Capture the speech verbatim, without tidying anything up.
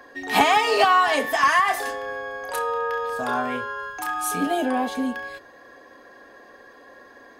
Hey y'all, it's Ash. Sorry. See you later, Ashley.